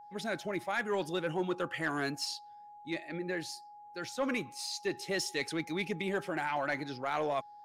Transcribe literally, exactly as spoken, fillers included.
percent of twenty-five year olds live at home with their parents. Yeah. I mean, there's, there's so many statistics. We could, we could be here for an hour and I could just rattle off